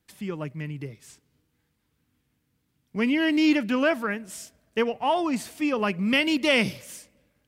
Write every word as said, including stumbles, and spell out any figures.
feel like many days. When you're in need of deliverance, it will always feel like many days